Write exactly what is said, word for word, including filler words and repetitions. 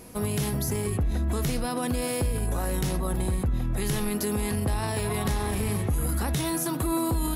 Me M C, what people bonnet, why am I bonnet? Please let me to me and die if you're not here. You were catching some cruise.